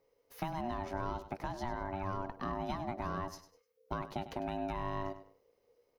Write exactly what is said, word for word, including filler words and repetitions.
filling those roles because they're already old are the younger guys, like your Kuminga,